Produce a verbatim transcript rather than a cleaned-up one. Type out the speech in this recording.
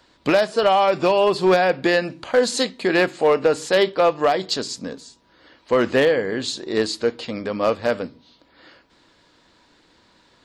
Blessed are those who have been persecuted for the sake of righteousness, for theirs is the kingdom of heaven.